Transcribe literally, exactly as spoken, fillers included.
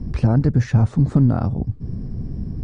Plan der Beschaffung von Nahrung.